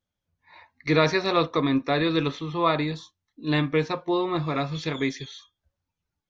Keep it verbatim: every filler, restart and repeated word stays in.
Gracias a los comentarios de los usuarios, la empresa pudo mejorar sus servicios.